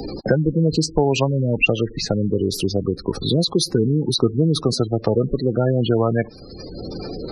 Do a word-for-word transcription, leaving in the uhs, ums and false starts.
Ten budynek jest położony na obszarze wpisanym do rejestru zabytków. W związku z tym uzgodnieniu z konserwatorem podlegają działania